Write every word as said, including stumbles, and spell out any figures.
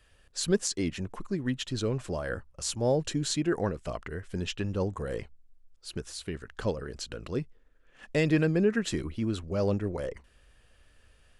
Smith's agent quickly reached his own flyer, a small two-seater ornithopter finished in dull gray, Smith's favorite color, incidentally, and in a minute or two he was well underway.